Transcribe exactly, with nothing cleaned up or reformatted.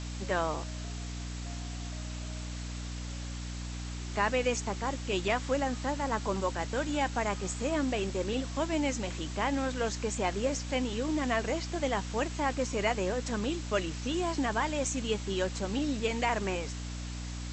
Do. Cabe destacar que ya fue lanzada la convocatoria para que sean veinte mil jóvenes mexicanos los que se adiestren y unan al resto de la fuerza, que será de ocho mil policías navales y dieciocho mil gendarmes.